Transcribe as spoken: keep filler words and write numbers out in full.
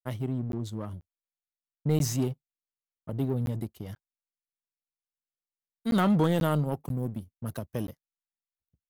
ahịrị igbe ozu ahụ. N'ezie, ọ dịghị onye dị ka ya. Nna m bụ onye na-anụ ọkụ n'obi maka Pele.